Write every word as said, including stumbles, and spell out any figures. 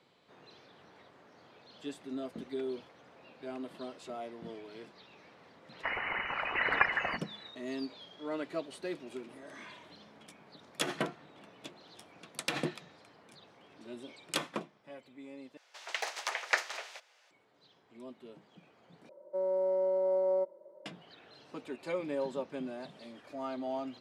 just enough to go down the front side a little ways. And run a couple staples in here. Doesn't have to be anything. You want to put their toenails up in that and climb on